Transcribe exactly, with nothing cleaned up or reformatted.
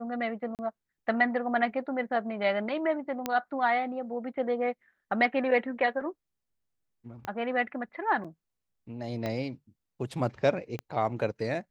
चलूँगा, मैं भी चलूँगा। तब मैंने तेरे को मना किया, तू मेरे साथ नहीं जाएगा। नहीं मैं भी चलूँगा। अब तू आया नहीं है, वो भी चले गए। अब मैं अकेली बैठी हूँ, क्या करूँ? अकेली बैठ के मच्छर मारूं? नहीं नहीं, कुछ मत कर, एक काम करते हैं,